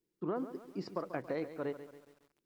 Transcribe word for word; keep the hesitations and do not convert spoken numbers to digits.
तुरंत इस पर अटैक करे।